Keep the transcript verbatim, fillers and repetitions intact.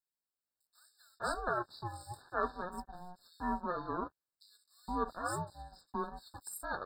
I actually have one of these shoe warmers, and I use them to set.